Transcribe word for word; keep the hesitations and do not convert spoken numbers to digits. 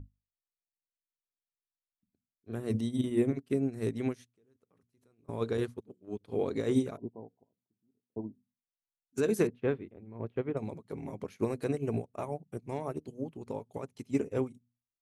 ما هي دي يمكن هي دي مشكلة أرتيتا إن هو جاي في ضغوط، هو جاي عليه توقعات كتيرة أوي، زيه زي تشافي يعني ما هو تشافي لمّا كان مع برشلونة كان اللي موقّعه إن هو عليه ضغوط وتوقعات كتيرة أوي.